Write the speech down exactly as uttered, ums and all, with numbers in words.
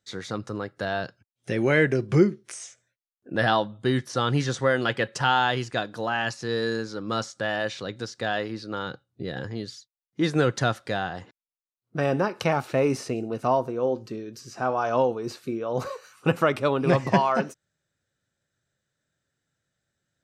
or something like that. They wear the boots. They have boots on. He's just wearing like a tie. He's got glasses, a mustache. Like this guy, he's not, yeah, he's he's no tough guy. Man, that cafe scene with all the old dudes is how I always feel whenever I go into a bar.